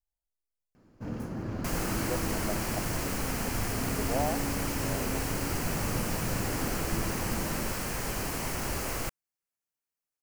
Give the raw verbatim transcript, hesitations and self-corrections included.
بالظبط احنا بنحسن الطباعة